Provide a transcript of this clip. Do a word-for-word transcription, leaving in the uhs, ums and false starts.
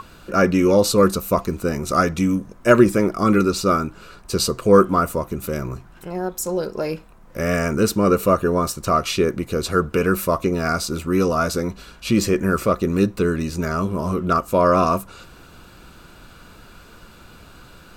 I do all sorts of fucking things. I do everything under the sun to support my fucking family. Yeah, absolutely. And this motherfucker wants to talk shit because her bitter fucking ass is realizing she's hitting her fucking mid-thirties now, not far off.